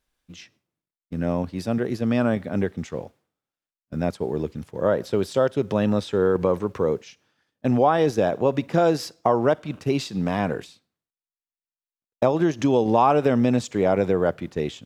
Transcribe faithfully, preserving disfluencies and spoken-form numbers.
You know, he's under he's a man under control. And that's what we're looking for. All right, so it starts with blameless or above reproach. And why is that? Well, because our reputation matters. Elders do a lot of their ministry out of their reputation.